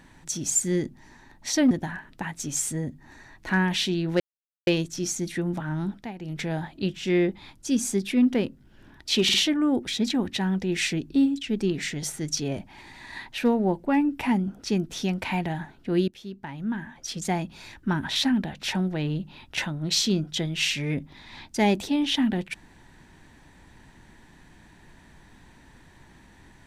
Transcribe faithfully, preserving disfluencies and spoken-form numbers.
祭司，圣的大祭司。他是一位祭司君王，带领着一支祭司军队。启示录十九章第十一至第十四节说，我观看见天开了，有一匹白马，骑在马上的称为诚信真实，在天上的